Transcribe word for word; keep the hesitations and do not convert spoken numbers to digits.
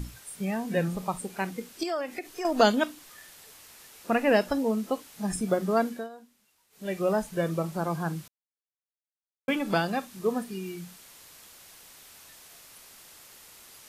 ya, dan sepasukan kecil yang kecil banget mereka datang untuk ngasih bantuan ke Legolas dan bangsa Rohan. Gue inget banget, gue masih